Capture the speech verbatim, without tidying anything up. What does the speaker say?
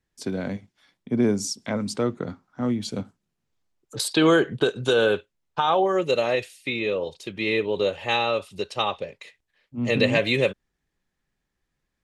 today. It is Adam Stoker. How are you, sir? Stuart, the, the power that I feel to be able to have the topic mm-hmm. and to have you have